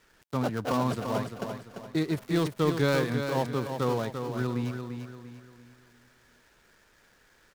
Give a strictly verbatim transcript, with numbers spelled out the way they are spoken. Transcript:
some of your bones of like, it, it feels so good and it's also so like relief.